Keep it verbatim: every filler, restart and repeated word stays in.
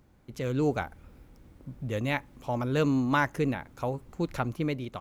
เจอลูกอ่ะเดี๋ยวเนี้ยพอมันเริ่มมากขึ้นอ่ะเขาพูดคำที่ไม่ดีต่อ